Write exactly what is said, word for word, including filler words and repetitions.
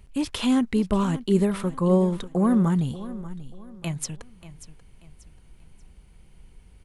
"It can't be bought either for gold or money," answered the